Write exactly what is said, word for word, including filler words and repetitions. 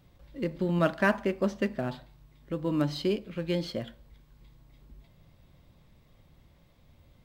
Et pour marquer que coste car, le bon marché revient cher.